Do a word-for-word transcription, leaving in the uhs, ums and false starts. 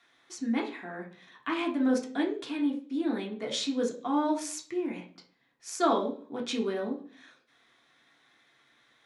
First met her, I had the most uncanny feeling that she was all spirit. Soul, what you will,